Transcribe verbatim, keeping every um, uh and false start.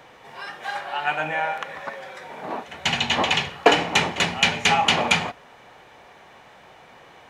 Angkatannya ada siapa?